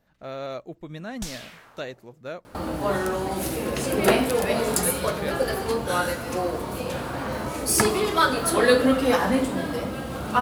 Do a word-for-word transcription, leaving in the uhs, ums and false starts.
э, упоминание тайтлов, да? 십일 번이 원래 그렇게 안 해주는데.